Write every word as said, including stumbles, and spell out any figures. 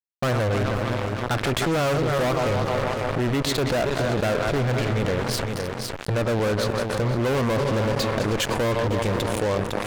Finally, after two hours of walking, we reached a depth of about three hundred meters. In other words, the lowermost limit at which coral can begin to form.